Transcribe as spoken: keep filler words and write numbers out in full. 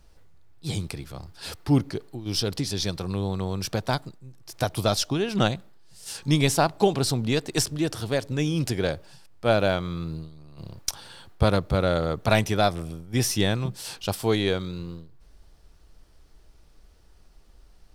E é incrível, porque os artistas entram no, no, no espetáculo, está tudo às escuras, não é? Ninguém sabe, compra-se um bilhete, esse bilhete reverte na íntegra para, para, para, para a entidade desse ano. Já foi... Um,